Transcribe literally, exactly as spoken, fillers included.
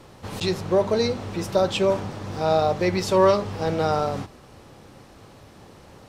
Just broccoli, pistachio, uh, baby sorrel, and uh,